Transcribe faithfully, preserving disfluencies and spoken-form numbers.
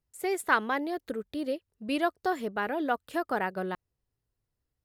ସେ ସାମାନ୍ୟ ତ୍ରୁଟିରେ ବିରକ୍ତ ହେବାର ଲକ୍ଷ୍ୟ କରାଗଲା ।